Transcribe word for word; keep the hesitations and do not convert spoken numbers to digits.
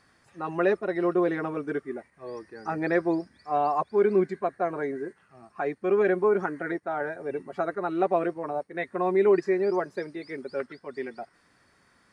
നമ്മളെ പിറകിലോട്ട് വലിക്കണ പോലത്തെ ഒരു ഫീലാണ്. അങ്ങനെ പോകും. അപ്പൊ ഒരു നൂറ്റി പത്താണ് റേഞ്ച്. ഹൈപ്പർ വരുമ്പോൾ ഒരു ഹൺഡ്രഡിൽ താഴെ വരും. പക്ഷെ അതൊക്കെ നല്ല പവറിൽ പോകണതാണ്. പിന്നെ എക്കണോമിയിൽ ഓടിച്ചു കഴിഞ്ഞാൽ ഒരു വൺ സെവൻറ്റി ഒക്കെ ഉണ്ട്, തേർട്ടി ഫോർട്ടിയിലുണ്ടാ.